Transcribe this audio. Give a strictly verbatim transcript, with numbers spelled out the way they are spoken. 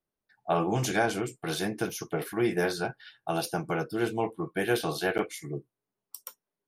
Alguns gasos presenten superfluïdesa a les temperatures molt properes al zero absolut.